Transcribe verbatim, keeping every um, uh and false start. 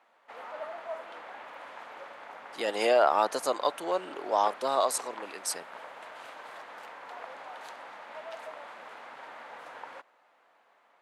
يعني هي عادة أطول وعرضها أصغر من الإنسان.